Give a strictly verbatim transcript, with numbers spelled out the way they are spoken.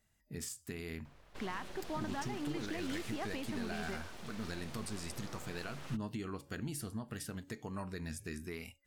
este Clark போனதால இங்கிலீஷ்ல ஈஸியா பேச முடியுது. Bueno, del entonces Distrito Federal no dio los permisos, ¿no? Precisamente con órdenes desde